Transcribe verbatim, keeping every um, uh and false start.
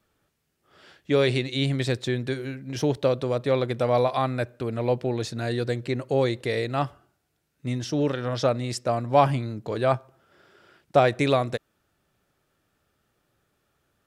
joihin ihmiset synty, suhtautuvat jollakin tavalla annettuina lopullisina ja jotenkin oikeina, niin suurin osa niistä on vahinkoja tai tilanteita,